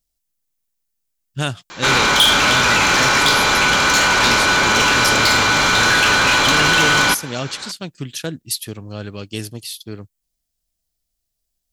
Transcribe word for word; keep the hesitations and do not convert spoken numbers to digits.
Heh, evet. Aynen. Ya açıkçası ben kültürel istiyorum galiba. Gezmek istiyorum.